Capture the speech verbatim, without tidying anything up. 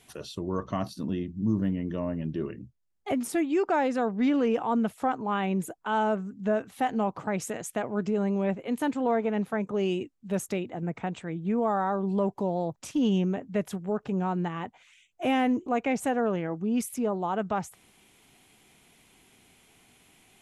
So we're constantly moving and going and doing. And so you guys are really on the front lines of the fentanyl crisis that we're dealing with in Central Oregon and, frankly, the state and the country. You are our local team that's working on that. And like I said earlier, we see a lot of busts